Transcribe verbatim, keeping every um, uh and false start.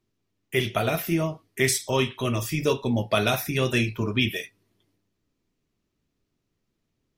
El palacio es hoy conocido como Palacio de Iturbide.